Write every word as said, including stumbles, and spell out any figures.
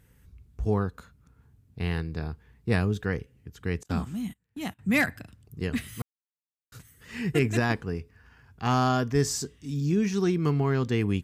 pork, and uh, yeah, it was great. It's great stuff. Oh man, yeah, America. Yeah, exactly. Uh, this usually Memorial Day week